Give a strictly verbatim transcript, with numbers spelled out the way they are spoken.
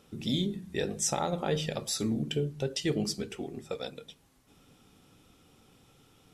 Für die Archäologie werden zahlreiche absolute Datierungsmethoden verwendet.